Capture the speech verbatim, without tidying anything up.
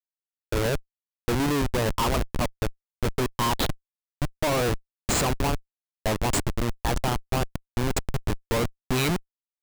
really will, I want to help with, with the passion or someone that wants to do that, I want to work in